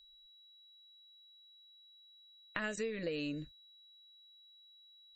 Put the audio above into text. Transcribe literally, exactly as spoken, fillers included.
Azulene,